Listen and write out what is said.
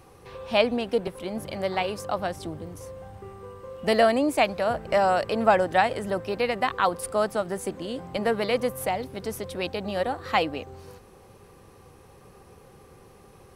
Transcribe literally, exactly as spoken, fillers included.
help make a difference in the lives of our students. The Learning Center uh, in Vadodara is located at the outskirts of the city, in the village itself, which is situated near a highway.